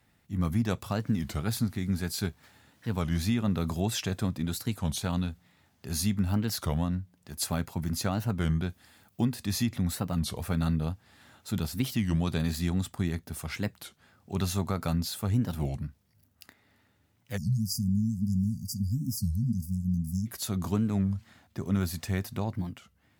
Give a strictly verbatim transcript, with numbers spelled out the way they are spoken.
Immer wieder prallten Interessengegensätze rivalisierender Großstädte und Industriekonzerne, der sieben Handelskammern, der zwei Provinzialverbände und des Siedlungsverbands aufeinander, sodass wichtige Modernisierungsprojekte verschleppt oder sogar ganz verhindert wurden. Weg zur Gründung der Universität Dortmund,